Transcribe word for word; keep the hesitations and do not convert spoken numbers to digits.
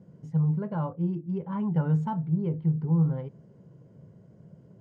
Isso é muito legal. E e ah, então, eu sabia que o Duna